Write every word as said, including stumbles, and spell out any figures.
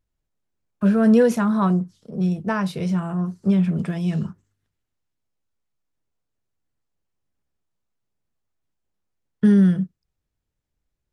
我说你有想好你大学想要念什么专业吗？嗯